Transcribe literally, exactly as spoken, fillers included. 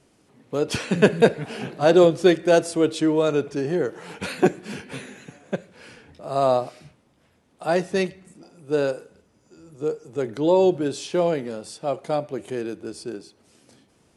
But I don't think that's what you wanted to hear. uh, I think the, the the globe is showing us how complicated this is.